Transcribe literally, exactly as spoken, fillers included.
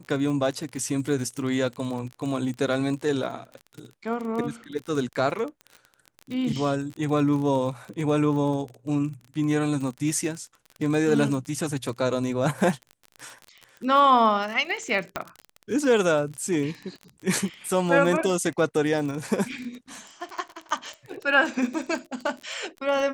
que había un bache que siempre destruía como, como literalmente la, ¡Qué el horror! esqueleto del carro. Ish. Igual, igual hubo, igual hubo un, vinieron las noticias y en medio de las Mm. noticias se chocaron igual. No, ay, no es cierto. Es verdad, sí. Son Pero, por- momentos ecuatorianos. pero, pero de